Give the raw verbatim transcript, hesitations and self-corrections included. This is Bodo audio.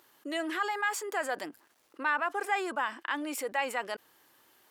नोंहालाय मा सिन्था जादों? माबाफोर जायोबा आंनिसो दाय जागोन।